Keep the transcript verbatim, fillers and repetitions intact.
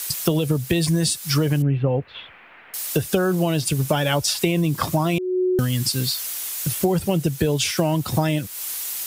to deliver business-driven results. The third one is to provide outstanding client experiences. The fourth one, to build strong client